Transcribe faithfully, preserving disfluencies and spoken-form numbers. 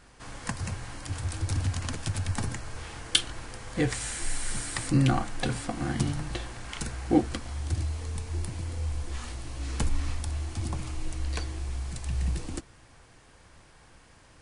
If not defined, whoop.